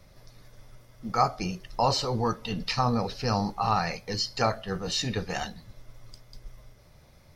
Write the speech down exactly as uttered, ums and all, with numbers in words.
Gopi also worked in Tamil film I as Doctor Vasudevan.